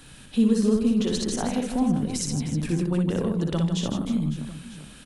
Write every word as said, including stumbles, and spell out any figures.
He was looking just as I had formerly seen him through the window of the Donjon Inn.